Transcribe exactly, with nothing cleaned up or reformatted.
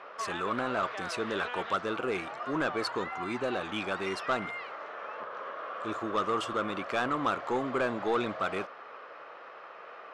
Barcelona en la obtención de la Copa del Rey una vez concluida la Liga de España. El jugador sudamericano marcó un gran gol en pared